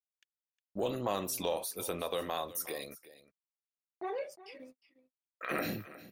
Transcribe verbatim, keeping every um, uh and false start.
One man's loss is another man's gain. That is true.